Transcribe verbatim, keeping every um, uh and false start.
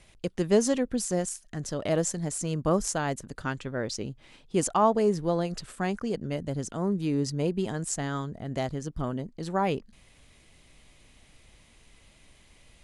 If the visitor persists until Edison has seen both sides of the controversy, he is always willing to frankly admit that his own views may be unsound and that his opponent is right.